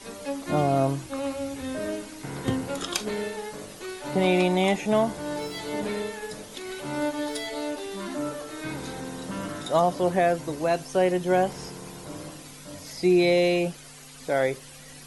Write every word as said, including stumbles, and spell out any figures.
Um, Canadian National. It also has the website address. C A, sorry,